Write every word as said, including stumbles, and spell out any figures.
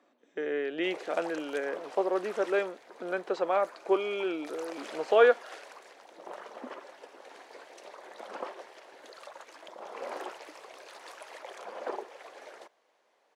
ليك عن الفترة دي، فتلاقي ان انت سمعت كل النصايح